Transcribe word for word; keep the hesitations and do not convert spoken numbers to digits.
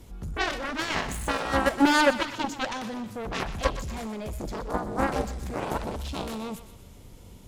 So now back into the oven for about eight to ten minutes until all rolled through the cheese